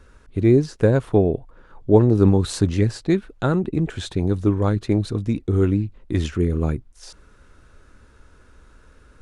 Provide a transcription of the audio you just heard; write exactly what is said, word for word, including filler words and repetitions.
It is, therefore, one of the most suggestive and interesting of the writings of the early Israelites.